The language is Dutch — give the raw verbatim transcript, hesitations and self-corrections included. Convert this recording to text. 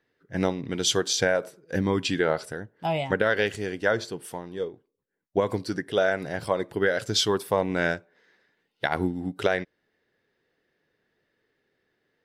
En dan met een soort sad emoji erachter. Oh, ja. Maar daar reageer ik juist op van, yo, welcome to the clan. En gewoon, ik probeer echt een soort van, uh, ja, hoe, hoe klein...